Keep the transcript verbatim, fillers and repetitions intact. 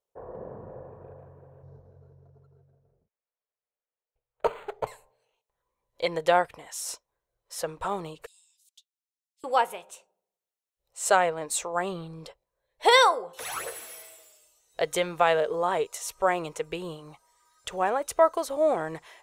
In the darkness, some pony coughed. Who was it? Silence reigned. Who? A dim violet light sprang into being. Twilight Sparkle's horn